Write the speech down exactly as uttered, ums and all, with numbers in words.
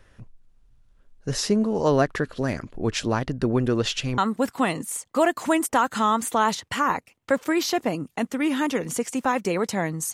The single electric lamp, which lighted the windowless chamber. Um, with Quince. Go to quince.com slash pack for free shipping and three sixty-five day returns.